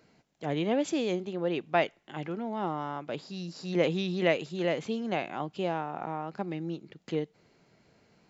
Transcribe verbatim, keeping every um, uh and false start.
ya they never say anything about it but I don't know ah but he he like he he like he like saying like okay ah uh come and meet to clear